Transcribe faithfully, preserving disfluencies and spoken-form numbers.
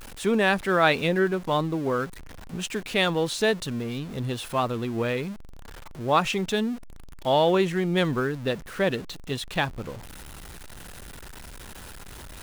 Soon after I entered upon the work, Mister Campbell said to me in his fatherly way, "Washington, always remember that credit is capital."